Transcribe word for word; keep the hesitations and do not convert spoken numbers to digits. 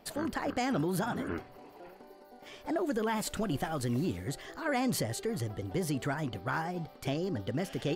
type animals on it. And over the last twenty thousand years, our ancestors have been busy trying to ride, tame, and domesticate